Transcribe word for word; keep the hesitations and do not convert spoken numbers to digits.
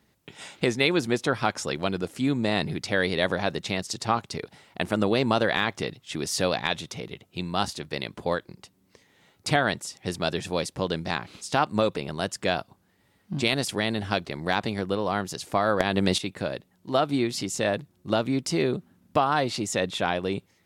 His name was Mister Huxley, one of the few men who Terry had ever had the chance to talk to, and from the way Mother acted, she was so agitated, he must have been important. "Terrence," his mother's voice pulled him back. "Stop moping and let's go." Mm. Janice ran and hugged him, wrapping her little arms as far around him as she could. "Love you," she said. "Love you too." "Bye," she said shyly.